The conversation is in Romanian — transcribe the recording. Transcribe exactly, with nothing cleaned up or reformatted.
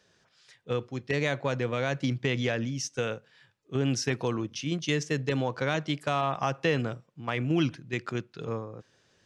puterea cu adevărat imperialistă în secolul cinci este democratica Atenă, mai mult decât